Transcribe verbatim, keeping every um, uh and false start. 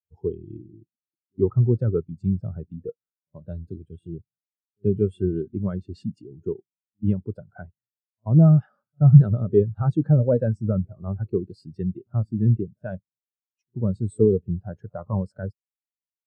会有看过价格比经济舱还低的，好，但这个就是这就是另外一些细节，我就一样不展开。好，那刚刚讲到那边，他去看了外站四段票，然后他给我一个时间点，他的时间点在不管是所有的平台 Trip 点 com 或 Sky